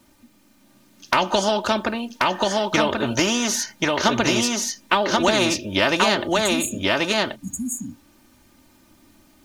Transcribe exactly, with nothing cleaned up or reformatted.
alcohol company, alcohol company. You know, these you know, companies, these outweigh, companies yet again, outweigh yet again.